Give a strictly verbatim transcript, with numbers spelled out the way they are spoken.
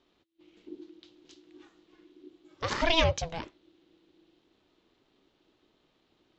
Хрен тебе.